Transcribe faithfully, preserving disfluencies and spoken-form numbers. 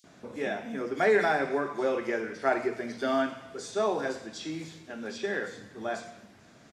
Yeah, you know, the mayor and I have worked well together to try to get things done, but so has the chief and the sheriff the last